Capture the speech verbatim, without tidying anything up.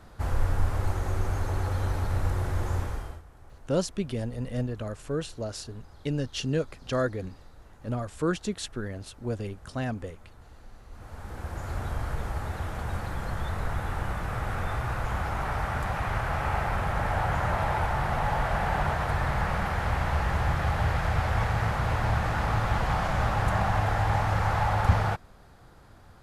Thus began and ended our first lesson in the Chinook jargon and our first experience with a clam bake.